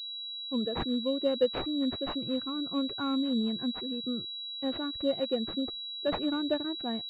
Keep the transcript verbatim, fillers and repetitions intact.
um das Niveau der Beziehungen zwischen Iran und Armenien anzuheben. Er sagte ergänzend, dass Iran bereit sei,